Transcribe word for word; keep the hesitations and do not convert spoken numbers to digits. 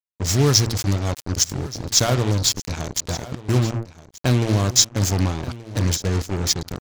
de voorzitter van de Raad van Bestuur van het Zuiderlands Ziekenhuis, David Jonge, en longarts en voormalig M S B-voorzitter